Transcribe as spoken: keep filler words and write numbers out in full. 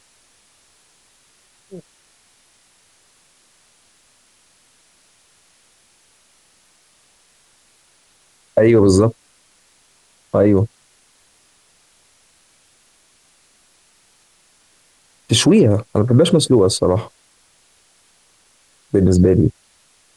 ايوه بالظبط. ايوه. تشويها، انا ما بحبهاش مسلوقه الصراحه بالنسبه لي.